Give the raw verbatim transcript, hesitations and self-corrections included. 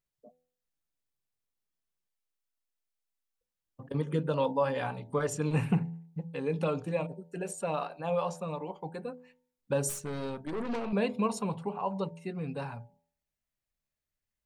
جميل جدا والله، يعني كويس ان اللي انت قلت لي. انا كنت لسه ناوي اصلا اروح وكده، بس آه، بيقولوا م- ميت مرسى مطروح افضل كتير من دهب.